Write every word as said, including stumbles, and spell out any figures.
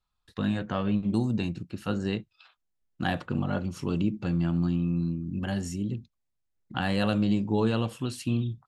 Espanha, eu estava em dúvida entre o que fazer. Na época eu morava em Floripa, minha mãe em Brasília. Aí ela me ligou e ela falou assim,